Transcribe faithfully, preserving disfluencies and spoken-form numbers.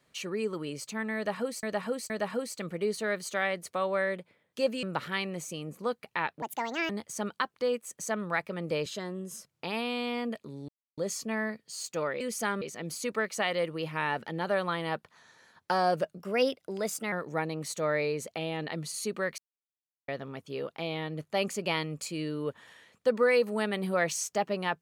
Cherie Louise Turner, the host, or the host, or the host and producer of Strides Forward, give you a behind-the-scenes look at what's going on, some updates, some recommendations, and listener stories. Some, I'm super excited. We have another lineup of great listener running stories, and I'm super excited to share them with you. And thanks again to the brave women who are stepping up